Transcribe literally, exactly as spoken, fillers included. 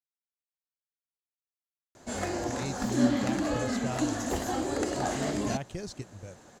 Eighth year, Dak Prescott. Dak is getting better.